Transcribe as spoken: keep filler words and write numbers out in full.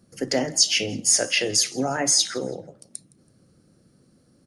the dance tunes such as Rye Straw.